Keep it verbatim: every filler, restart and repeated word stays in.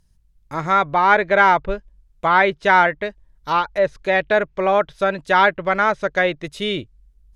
अहाँ bar graph, pie chart आ scatter plot सन चार्ट बना सकैत छी।